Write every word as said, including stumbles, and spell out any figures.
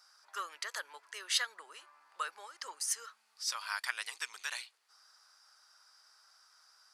Cường trở thành mục tiêu săn đuổi bởi mối thù xưa. Sao Hà Khanh lại nhắn tin mình tới đây?